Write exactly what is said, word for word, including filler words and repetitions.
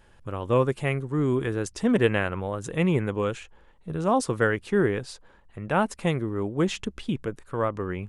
But although the kangaroo is as timid an animal as any in the bush, it is also very curious, and Dot's kangaroo wished to peep at the corroboree.